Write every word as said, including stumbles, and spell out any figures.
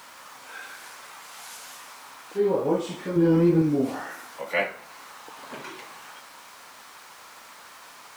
Tell you what, why don't you come down even more? Okay.